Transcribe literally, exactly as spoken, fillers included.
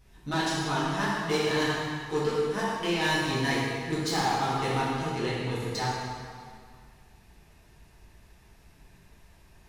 Mã chứng khoán hát đê a, cổ tức hát đê a kỳ này được trả bằng tiền mặt theo tỷ lệ mười phần trăm.